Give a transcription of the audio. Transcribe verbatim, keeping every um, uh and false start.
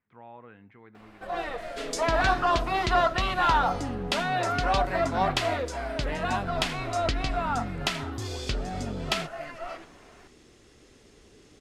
enthralled and enjoyed the movie.